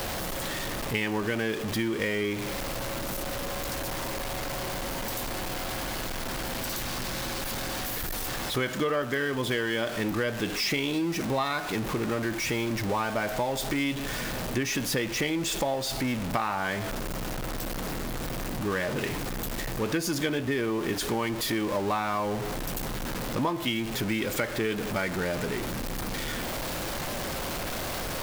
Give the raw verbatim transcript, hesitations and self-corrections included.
And we're going to do a So we have to go to our variables area and grab the change block and put it under change y by fall speed. This should say change fall speed by gravity. What this is going to do, it's going to allow the monkey to be affected by gravity.